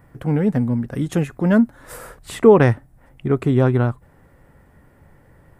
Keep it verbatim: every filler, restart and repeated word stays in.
대통령이 된 겁니다. 이천십구 년 칠월에 이렇게 이야기를 하고